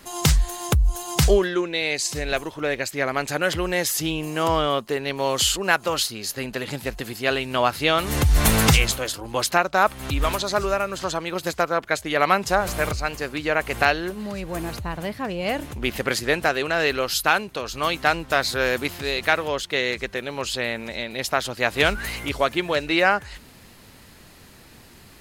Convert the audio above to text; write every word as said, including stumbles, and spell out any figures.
Un lunes en la Brújula de Castilla-La Mancha no es lunes si no tenemos una dosis de inteligencia artificial e innovación. Esto es Rumbo Startup y vamos a saludar a nuestros amigos de Startup Castilla-La Mancha. Esther Sánchez Villora, ¿qué tal? Muy buenas tardes, Javier. Vicepresidenta de una de los tantos, ¿no? Y tantas eh, vicecargos que, que tenemos en, en esta asociación. Y Joaquín, buen día.